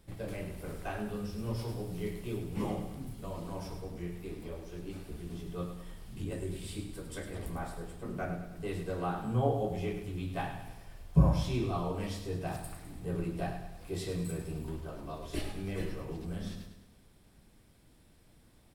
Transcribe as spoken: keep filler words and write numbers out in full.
també, per tant, doncs no sóc objectiu, no, no, no sóc objectiu, ja us he dit que fins i tot havia deficit tots aquests màsters, per tant, des de la no objectivitat, però sí la honestedat, de veritat, que sempre he tingut amb els meus alumnes,